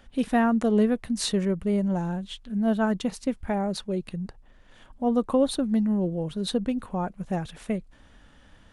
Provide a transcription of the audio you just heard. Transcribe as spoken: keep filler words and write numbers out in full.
He found the liver considerably enlarged and the digestive powers weakened, while the course of mineral waters had been quite without effect.